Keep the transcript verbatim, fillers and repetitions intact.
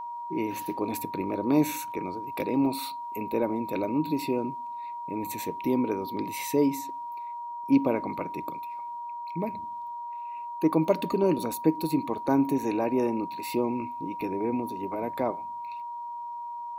este, con este primer mes que nos dedicaremos enteramente a la nutrición en este septiembre de dos mil dieciséis y para compartir contigo. Bueno, te comparto que uno de los aspectos importantes del área de nutrición y que debemos de llevar a cabo